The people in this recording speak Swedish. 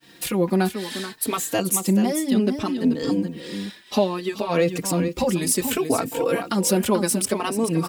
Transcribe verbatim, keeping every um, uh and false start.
frågorna, frågorna som har ställts som till mig till under pandemin, under pandemin har ju varit liksom policyfrågor. Alltså en fråga som ska man ha mun